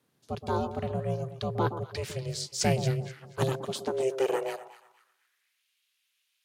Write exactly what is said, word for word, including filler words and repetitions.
portado por el oleoducto Baku Tiflis-Ceyhan a la costa mediterránea.